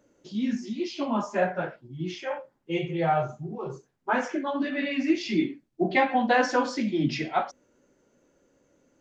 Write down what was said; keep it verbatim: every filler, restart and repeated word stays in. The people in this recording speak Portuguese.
que existe uma certa rixa entre as duas, mas que não deveria existir. O que acontece é o seguinte, a